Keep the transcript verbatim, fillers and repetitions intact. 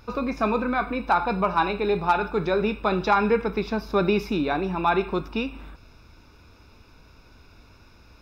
दोस्तों कि समुद्र में अपनी ताकत बढ़ाने के लिए भारत को जल्द ही पंचानवे प्रतिशत स्वदेशी यानी हमारी खुद की